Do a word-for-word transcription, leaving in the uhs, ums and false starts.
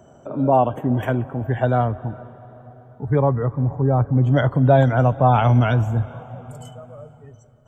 مبارك في محلكم وفي حلالكم وفي ربعكم وأخوياكم، مجمعكم دايم على طاعة ومعزة.